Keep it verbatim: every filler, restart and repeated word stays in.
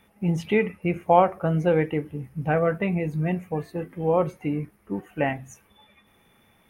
Instead, he fought conservatively, diverting his main forces towards the two flanks.